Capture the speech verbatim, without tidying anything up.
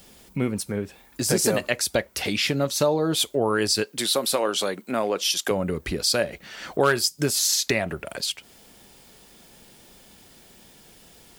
moving smooth. Is this an expectation of sellers, or is it, do some sellers like, no, let's just go into a P S A, or is this standardized?